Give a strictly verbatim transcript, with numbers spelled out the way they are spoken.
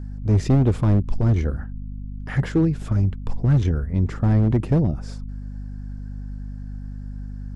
They seem to find pleasure, actually find pleasure in trying to kill us.